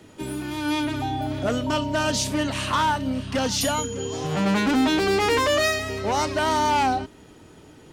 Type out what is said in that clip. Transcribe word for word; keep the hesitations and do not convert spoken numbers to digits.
الملناش في الحنكة شمس ولا